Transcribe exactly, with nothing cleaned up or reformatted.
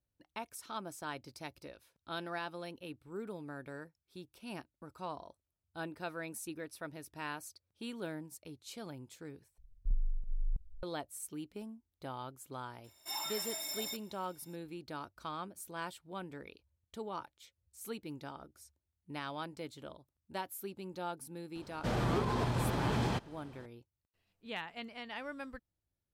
Ex-homicide detective, unraveling a brutal murder he can't recall. Uncovering secrets from his past, he learns a chilling truth. Let sleeping dogs lie. Visit sleepingdogsmovie.com slash Wondery to watch Sleeping Dogs, now on digital. That's sleepingdogsmovie.com slash Wondery. Yeah, and, and I remember